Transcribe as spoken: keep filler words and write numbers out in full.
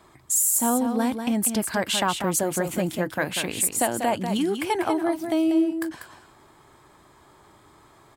So, so let, let Instacart, Instacart shoppers overthink your groceries so, so that you can overthink